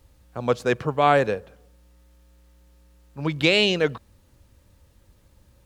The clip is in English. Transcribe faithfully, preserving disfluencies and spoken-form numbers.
how much they provided. When we gain a